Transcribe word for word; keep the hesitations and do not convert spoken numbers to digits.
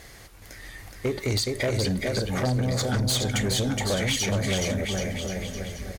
It is evident that criminals and searchers in question